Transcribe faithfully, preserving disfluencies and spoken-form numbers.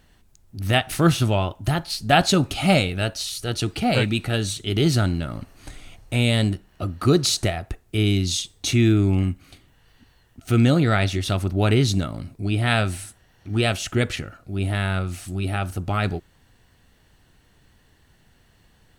that first of all, that's that's okay. That's that's okay right. because it is unknown. And a good step is to familiarize yourself with what is known. We have we have scripture. We have we have the Bible.